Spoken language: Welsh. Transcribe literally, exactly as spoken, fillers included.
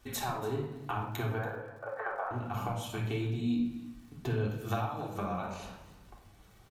talu ar gyfer y cyfan achos fe gei di dy ddal fel arall.